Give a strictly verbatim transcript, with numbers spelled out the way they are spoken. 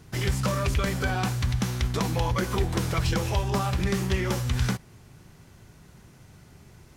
І скоро дойде до мови куколь, так його владний мір.